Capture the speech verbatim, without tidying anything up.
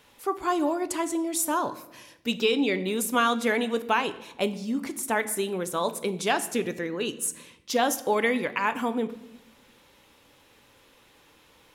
for prioritizing yourself. Begin your new smile journey with Byte, and you could start seeing results in just two to three weeks. Just order your at-home imp-